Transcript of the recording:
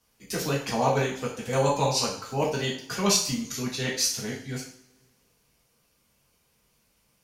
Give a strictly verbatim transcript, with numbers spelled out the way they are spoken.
Actively collaborate with developers and coordinate cross-team projects throughout your